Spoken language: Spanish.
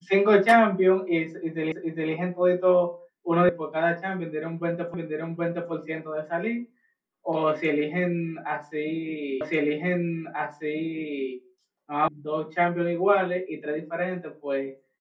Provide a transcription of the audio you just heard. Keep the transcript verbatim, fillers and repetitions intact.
cinco champions y, y, te, y te eligen todo uno de por cada champion, tiene un veinte por ciento de salir, o si eligen así, si eligen así uh, dos champions iguales y tres diferentes, pues